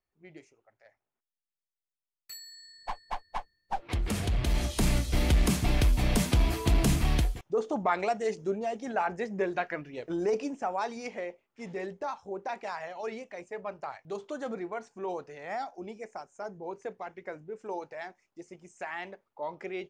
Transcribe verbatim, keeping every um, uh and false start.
Video शुरू करते हैं। दोस्तों, बांग्लादेश दुनिया की लार्जेस्ट डेल्टा कंट्री है, लेकिन सवाल ये है कि डेल्टा होता क्या है और ये कैसे बनता है। दोस्तों, जब रिवर्स फ्लो होते हैं उन्हीं के साथ साथ बहुत से पार्टिकल्स भी फ्लो होते हैं, जैसे कि सैंड, कंक्रीट,